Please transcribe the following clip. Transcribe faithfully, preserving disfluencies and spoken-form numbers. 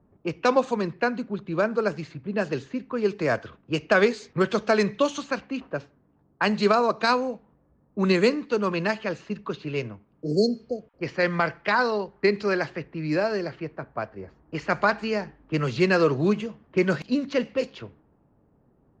Estamos fomentando y cultivando las disciplinas del circo y el teatro. Y esta vez, nuestros talentosos artistas han llevado a cabo un evento en homenaje al circo chileno. Evento que se ha enmarcado dentro de las festividades de las fiestas patrias. Esa patria que nos llena de orgullo, que nos hincha el pecho,